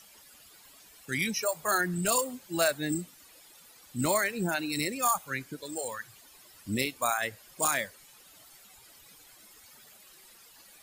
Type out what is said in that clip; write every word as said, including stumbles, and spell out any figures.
For you shall burn no leaven, nor any honey in any offering to the Lord made by fire.